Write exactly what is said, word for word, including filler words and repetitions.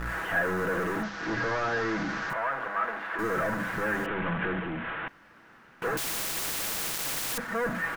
K, whatever it is. If I find some money to do it, I'm very keen on drinking.